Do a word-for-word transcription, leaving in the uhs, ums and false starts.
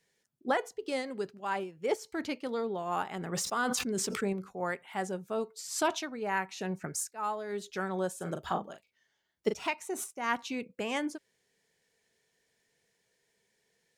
Let's begin with why this particular law and the response from the Supreme Court has evoked such a reaction from scholars, journalists, and the public. The Texas statute bans